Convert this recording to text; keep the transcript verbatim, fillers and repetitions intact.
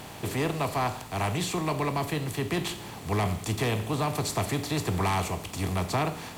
Verina fa raha misy olona mbola mahafeno fepetra mbola midika ihany koa zany fa tsy tafetitra izy dia mbola azo ampidirina tsara